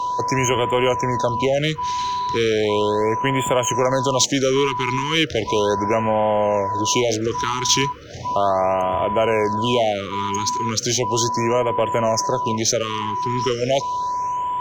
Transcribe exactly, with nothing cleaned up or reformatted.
Ottimi giocatori, ottimi campioni, e quindi sarà sicuramente una sfida dura per noi, perché dobbiamo riuscire a sbloccarci, a, a dare il via a una striscia positiva da parte nostra, quindi sarà comunque un ottimo